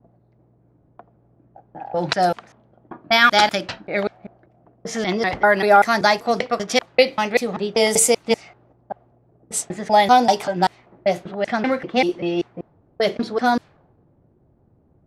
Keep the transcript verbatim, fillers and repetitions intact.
Also, now that take here this is in our we are on like called the tip point two hundred is this is line on like with with camera can the with with